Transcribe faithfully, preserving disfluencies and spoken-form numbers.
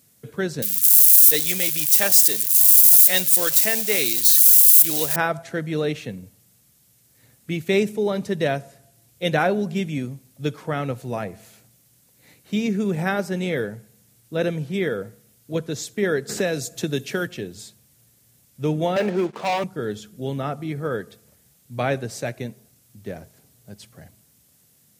to prison, that you may be tested, and for ten days you will have tribulation. Be faithful unto death, and I will give you the crown of life. He who has an ear, let him hear what the Spirit says to the churches. The one who conquers will not be hurt by the second death. Let's pray.